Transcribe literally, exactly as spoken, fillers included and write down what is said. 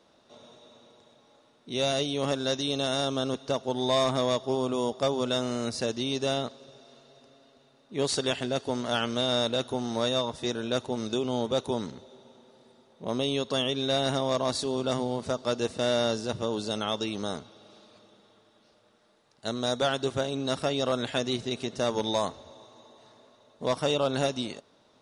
يا أيها الذين آمنوا اتقوا الله وقولوا قولا سديدا يصلح لكم أعمالكم ويغفر لكم ذنوبكم ومن يطع الله ورسوله فقد فاز فوزا عظيما. أما بعد، فإن خير الحديث كتاب الله، وخير الهدي